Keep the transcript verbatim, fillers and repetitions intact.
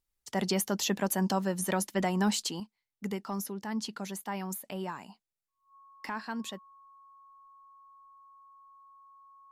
czterdzieści trzy procent wzrost wydajności, gdy konsultanci korzystają z A I. Kahan przed